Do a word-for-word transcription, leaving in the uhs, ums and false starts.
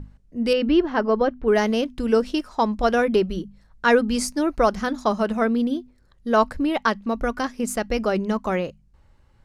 দেৱী ভাগৱত পুৰাণে তুলসীক সম্পদৰ দেৱী আৰু বিষ্ণুৰ প্ৰধান সহধৰ্মিনী, লক্ষ্মীৰ আত্মপ্ৰকাশ হিচাপে গণ্য কৰে।